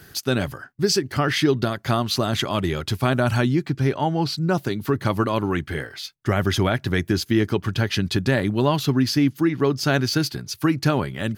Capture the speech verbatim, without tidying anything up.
than ever. Visit carshield.com slash audio to find out how you could pay almost nothing for covered auto repairs. Drivers who activate this vehicle protection today will also receive free roadside assistance, free towing, and